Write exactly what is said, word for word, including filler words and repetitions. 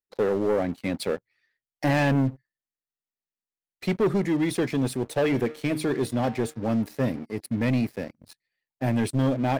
declare war on cancer. And people who do research in this will tell you that cancer is not just one thing, it's many things. And there's no not